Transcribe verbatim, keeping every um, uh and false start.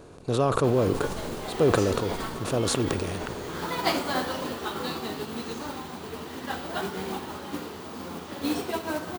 Nazaka woke, spoke a little, and fell asleep again.